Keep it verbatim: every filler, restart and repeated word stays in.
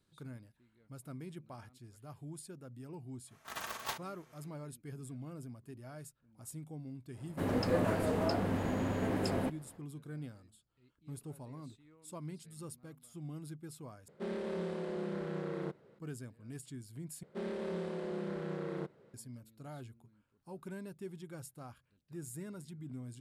Ucrânia, mas também de partes da Rússia, da Bielorrússia. Claro, as maiores perdas humanas e materiais, assim como um terrível sofridos pelos ucranianos. Não estou falando somente dos aspectos humanos e pessoais. Por exemplo, nestes vinte e cinco anos de acontecimento trágico, a Ucrânia teve de gastar dezenas de bilhões